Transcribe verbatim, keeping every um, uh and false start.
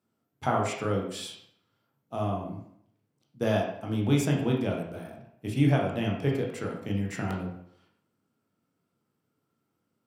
power strokes um, that, I mean, we think we've got it bad. If you have a damn pickup truck and you're trying to